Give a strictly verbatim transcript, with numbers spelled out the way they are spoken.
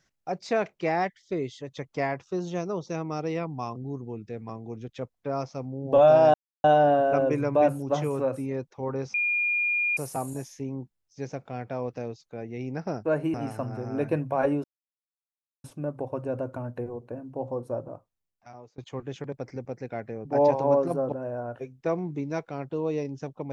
अच्छा कैटफिश, अच्छा कैटफिश जो है ना उसे हमारे यहाँ मांगूर बोलते हैं। मांगूर जो चपटा सा मुंह होता है, लंबी बस लंबी बस मूछें बस बस। होती है, थोड़े सा सामने सींग जैसा कांटा होता है उसका, यही ना? हाँ सही हाँ समझे, हाँ। लेकिन भाई उसमें बहुत ज्यादा कांटे होते हैं, बहुत ज्यादा। हाँ उसके छोटे छोटे पतले पतले कांटे होते हैं। अच्छा तो बहुत मतलब ब- ज्यादा यार। एकदम बिना कांटे हुआ या इन सब का